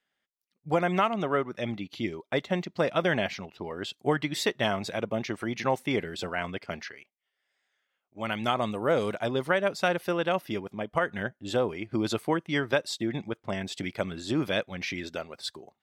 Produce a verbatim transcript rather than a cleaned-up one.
When I'm not on the road with M D Q, I tend to play other national tours or do sit-downs at a bunch of regional theaters around the country. When I'm not on the road, I live right outside of Philadelphia with my partner, Zoe, who is a fourth-year vet student with plans to become a zoo vet when she is done with school.